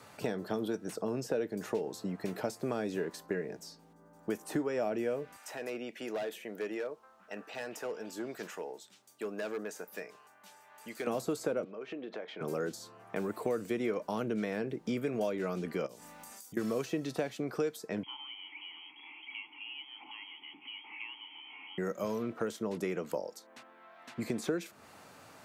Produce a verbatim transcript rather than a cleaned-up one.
Cam comes with its own set of controls so you can customize your experience. With two-way audio, ten eighty p live stream video, and pan, tilt, and zoom controls, you'll never miss a thing. You can also set up motion detection alerts and record video on demand even while you're on the go. Your motion detection clips and your own personal data vault. You can search